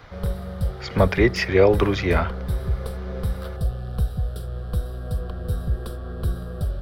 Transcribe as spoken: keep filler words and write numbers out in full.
смотреть сериал друзья.